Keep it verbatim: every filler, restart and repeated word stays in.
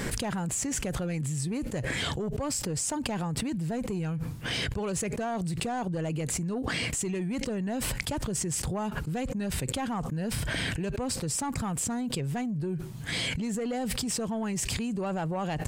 quarante-six quatre-vingt-dix-huit au poste cent quarante-huit vingt et un. Pour le secteur du cœur de la Gatineau, c'est le huit un neuf quatre six trois vingt-neuf quarante-neuf, le poste cent trente-cinq vingt-deux. Les élèves qui seront inscrits doivent avoir atteint